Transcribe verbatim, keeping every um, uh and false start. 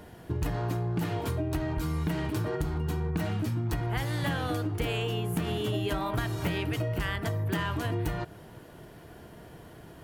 Hello, Daisy, you're my favorite kind of flower.